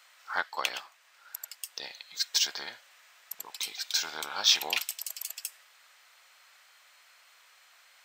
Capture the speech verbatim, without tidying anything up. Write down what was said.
할 거예요. 네, 익스트루드 이렇게 익스트루드를 하시고